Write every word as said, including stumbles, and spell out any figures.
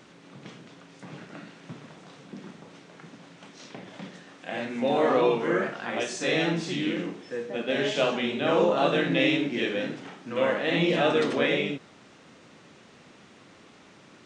And moreover, I say unto you, that there shall be no other name given, nor any other way